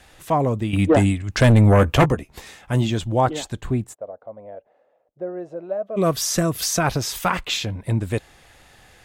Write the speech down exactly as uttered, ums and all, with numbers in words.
follow the, yeah. the trending word Tubridy, and you just watch yeah. the tweets that are coming out. There is a level of self-satisfaction in the video.